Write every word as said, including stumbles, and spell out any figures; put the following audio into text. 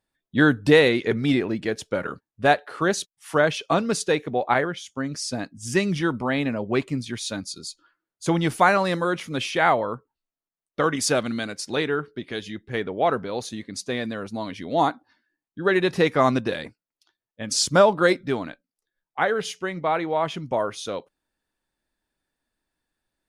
your day immediately gets better. That crisp, fresh, unmistakable Irish Spring scent zings your brain and awakens your senses. So when you finally emerge from the shower, thirty-seven minutes later, because you pay the water bill so you can stay in there as long as you want, you're ready to take on the day. And smell great doing it. Irish Spring Body Wash and Bar Soap.